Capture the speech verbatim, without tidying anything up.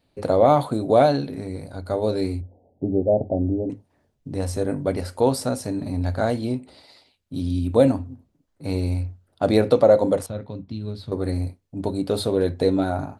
Trabajo igual, eh, acabo de, de llegar también de hacer varias cosas en, en la calle y bueno, eh, abierto para conversar contigo sobre un poquito sobre el tema